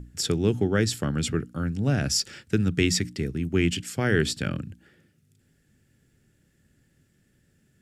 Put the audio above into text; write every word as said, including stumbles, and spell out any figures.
so local rice farmers would earn less than the basic daily wage at Firestone.